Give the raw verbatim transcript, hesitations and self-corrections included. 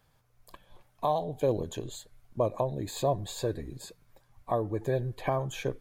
All villages, but only some cities, are within Township